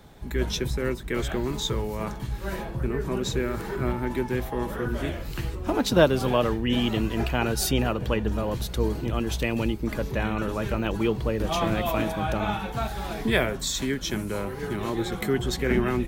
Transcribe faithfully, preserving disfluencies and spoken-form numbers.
Good shifts there to get us going, so uh, you know, obviously a, a good day for, for the D. How much of that is a lot of read and, and kind of seeing how the play develops to, you know, understand when you can cut down, or like on that wheel play that Cernak finds McDonagh? Yeah, it's huge, and uh, you know, obviously Coach is getting around